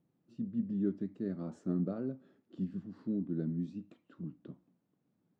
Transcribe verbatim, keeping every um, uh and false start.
Bibliothécaires à cymbales qui vous font de la musique tout le temps.